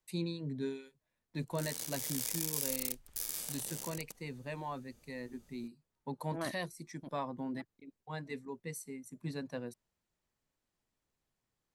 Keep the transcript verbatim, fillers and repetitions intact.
feeling de, de connaître la culture et de se connecter vraiment avec euh, le pays. Au Ouais. contraire, si tu pars dans des pays moins développés, c'est, c'est plus intéressant.